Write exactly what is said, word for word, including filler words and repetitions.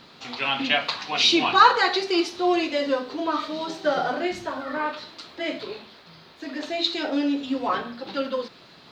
Și partea acestei istorii de cum a fost restaurat Petru se găsește în Ioan, capitolul douăzeci.